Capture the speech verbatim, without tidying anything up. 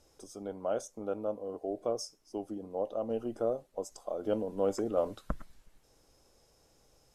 Das in den meisten Ländern Europas sowie in Nordamerika, Australien und Neuseeland.